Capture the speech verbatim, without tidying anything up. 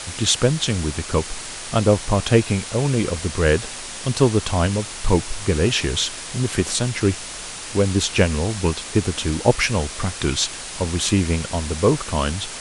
of dispensing with the cup and of partaking only of the bread until the time of Pope Gelasius in the fifth century, when this general but hitherto optional practice of receiving on the both kinds